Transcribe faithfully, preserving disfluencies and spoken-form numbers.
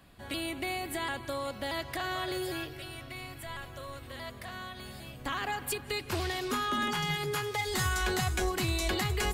टीबे जातो दखाली थारो चित कुण माळे नंद लाल बुरी लग